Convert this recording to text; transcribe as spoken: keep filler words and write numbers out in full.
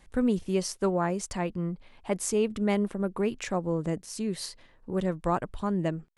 Prometheus, the wise Titan, had saved men from a great trouble that Zeus would have brought upon them.